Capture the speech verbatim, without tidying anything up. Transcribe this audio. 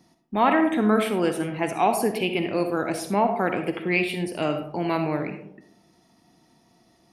Modern commercialism has also taken over a small part of the creations of omamori.